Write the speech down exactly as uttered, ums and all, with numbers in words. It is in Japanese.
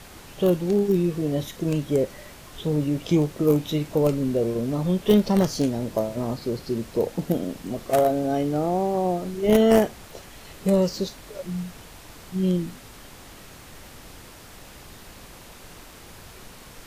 それはどういうふうな仕組みで、そういう記憶が移り変わるんだろうな。本当に魂なのかな、そうすると。わからないなぁ。ねえ。いや、そしたら、うん。